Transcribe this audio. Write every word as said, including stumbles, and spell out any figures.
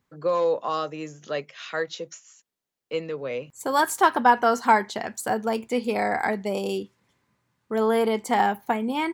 go all these like hardships in the way. So let's talk about those hardships. I'd like to hear, are they related to financial